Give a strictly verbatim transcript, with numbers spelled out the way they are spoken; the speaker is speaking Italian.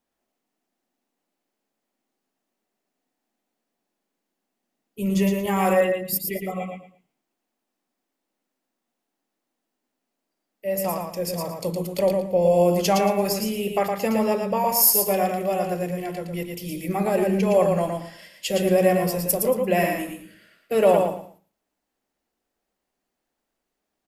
Ingegnare, spiegano. Esatto, esatto. Purtroppo, diciamo così, partiamo dal basso per arrivare a determinati obiettivi. Magari un giorno ci arriveremo senza problemi, però